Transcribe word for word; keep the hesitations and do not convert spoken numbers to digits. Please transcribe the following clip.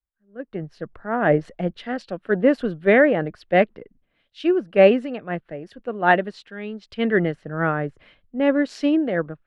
I looked in surprise at Chastel, for this was very unexpected. She was gazing at my face with the light of a strange tenderness in her eyes, never seen there before.